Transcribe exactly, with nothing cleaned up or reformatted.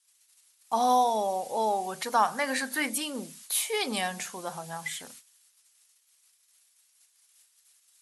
哦哦，我知道，那个是最近去年出的，好像是。